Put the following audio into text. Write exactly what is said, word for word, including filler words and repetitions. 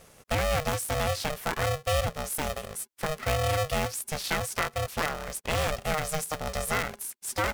They're a destination for unbeatable savings, from premium gifts to show-stopping flowers and irresistible desserts. Start